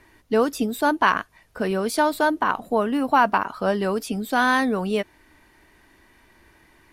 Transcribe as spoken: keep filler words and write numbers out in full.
硫氰酸钯可由硝酸钯或氯化钯和硫氰酸铵溶液